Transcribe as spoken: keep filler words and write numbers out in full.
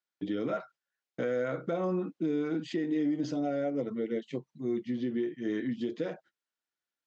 diyorlar. Eee, ben onun, ııı, şeyini, evini sana ayarlarım öyle çok, ııı, cüzi bir, eee, ücrete.